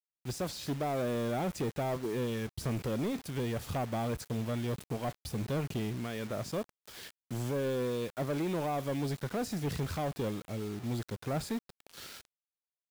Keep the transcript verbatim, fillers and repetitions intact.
וסבתא שלי באה לארץ, היא הייתה פסנתרנית, והיא הפכה בארץ כמובן להיות קורת פסנתר, כי מה היא ידעה לעשות. ו... אבל היא נורא אהבה מוזיקה קלאסית, והיא חינכה אותי על, על מוזיקה קלאסית.